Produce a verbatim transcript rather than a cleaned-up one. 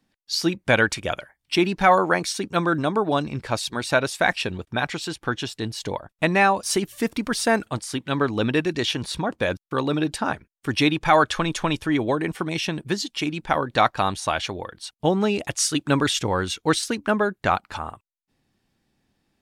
Sleep better together. J D Power ranks Sleep Number number one in customer satisfaction with mattresses purchased in-store. And now, save fifty percent on Sleep Number limited edition smart beds for a limited time. For J D Power twenty twenty-three award information, visit j d power dot com slash awards. Only at Sleep Number stores or sleep number dot com.